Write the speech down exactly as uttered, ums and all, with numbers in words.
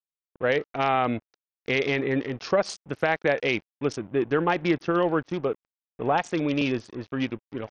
right? Um, and, and, and trust the fact that, hey, listen, th there might be a turnover or two, but the last thing we need is, is for you to, you know,